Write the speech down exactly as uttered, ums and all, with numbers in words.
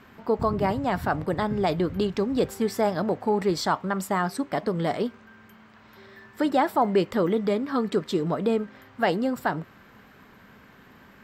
Cô con gái nhà Phạm Quỳnh Anh lại được đi trốn dịch siêu sang ở một khu resort năm sao suốt cả tuần lễ. Với giá phòng biệt thự lên đến hơn chục triệu mỗi đêm, vậy nhưng Phạm